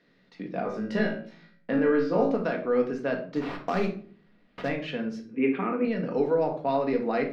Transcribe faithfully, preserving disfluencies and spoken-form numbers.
two thousand ten. And the result of that growth is that despite sanctions, the economy and the overall quality of life